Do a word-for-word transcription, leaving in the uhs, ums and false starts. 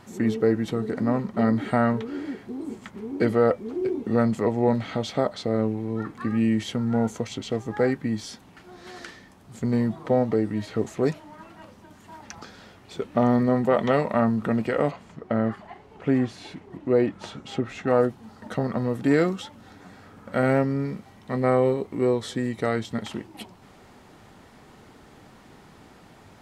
these babies are getting on and how if a when the other one has hatched. I will give you some more photos of the babies, the newborn babies hopefully. So, and on that note, I'm going to get off. Uh, please rate, subscribe, comment on my videos, um, and I will see you guys next week.